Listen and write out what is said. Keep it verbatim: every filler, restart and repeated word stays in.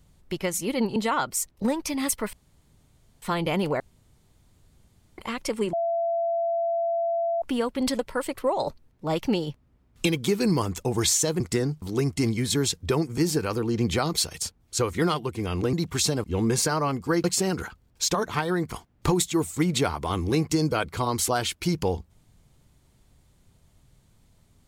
Because you didn't need jobs. LinkedIn has prof- find anywhere. Actively be open to the perfect role, like me. In a given month, over seventeen LinkedIn users don't visit other leading job sites. So if you're not looking on ninety percent of you'll miss out on great like Sandra. Start hiring. Post your free job on linkedin dot com slash people.